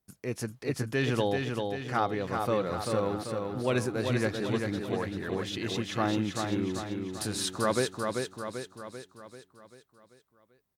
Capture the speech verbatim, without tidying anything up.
It's a it's a digital, it's a digital, it's a digital copy of a photo. Of so, so, so what is it that she's actually looking for here? Is she, is she trying to to scrub it? Scrub it? Scrub it? Scrub it? Scrub it? Scrub it? Scrub it?